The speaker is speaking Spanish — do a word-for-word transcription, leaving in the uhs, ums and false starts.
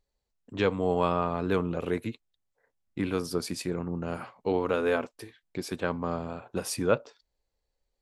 Llamó a León Larregui y los dos hicieron una obra de arte que se llama La Ciudad.